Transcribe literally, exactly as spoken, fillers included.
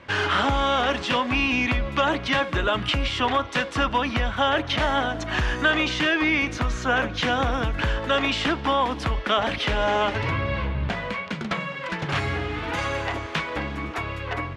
هر جا میری برگرد دلم کی شما تته با یه حرکت نمیشه بی تو سر کرد نمیشه با تو قهر کرد